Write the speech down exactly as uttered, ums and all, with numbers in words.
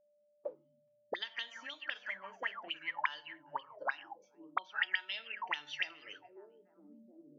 La canción pertenece al primer álbum por Train of an American Family.